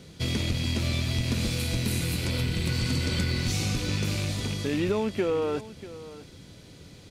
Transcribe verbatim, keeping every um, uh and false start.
C'est évident que